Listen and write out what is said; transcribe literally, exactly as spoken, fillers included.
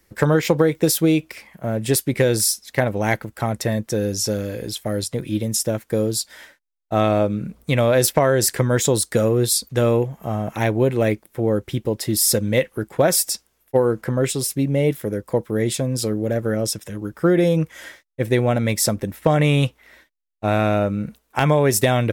commercial break this week, uh, just because it's kind of lack of content as uh, as far as new Eden stuff goes. Um, you know, as far as commercials goes, though, uh, I would like for people to submit requests for commercials to be made for their corporations or whatever else, if they're recruiting, if they want to make something funny. Um, I'm always down to